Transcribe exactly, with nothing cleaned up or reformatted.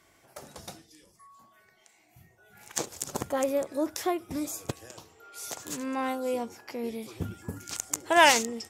Guys, it looks like Miss Smiley upgraded. Hold on.